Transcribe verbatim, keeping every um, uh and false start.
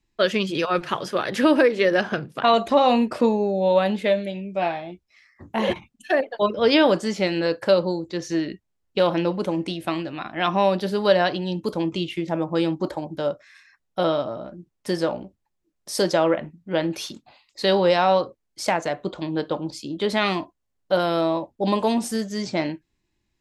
的讯息又会跑出来，就会觉得很烦。好痛苦，我完全明白。哎，对，我我因为我之前的客户就是有很多不同地方的嘛，然后就是为了要因应不同地区，他们会用不同的呃这种社交软软体，所以我要下载不同的东西。就像呃我们公司之前